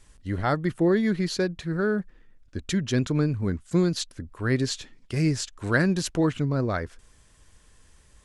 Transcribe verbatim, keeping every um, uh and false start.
"You have before you," he said to her, "the two gentlemen who influenced the greatest, gayest, grandest portion of my life.